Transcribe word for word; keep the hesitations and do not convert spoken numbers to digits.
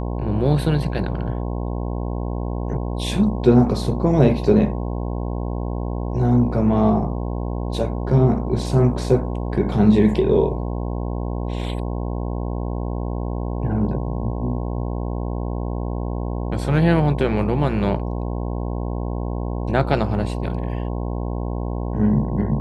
もう妄想の世界だからな。ちょっとなんかそこまで行くとね、なんかまあ、若干うさんくさく感じるけど、なんだろその辺は本当にもうロマンの中の話だよね。うんうん。